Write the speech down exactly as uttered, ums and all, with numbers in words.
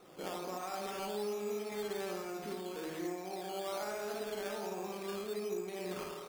وطعامهم من جوع وآمنهم من